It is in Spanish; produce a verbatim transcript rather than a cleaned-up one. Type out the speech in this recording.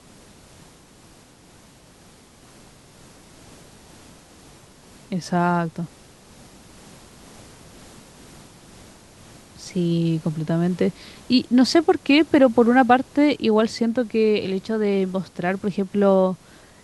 Exacto. Sí, completamente. Y no sé por qué, pero por una parte igual siento que el hecho de mostrar, por ejemplo,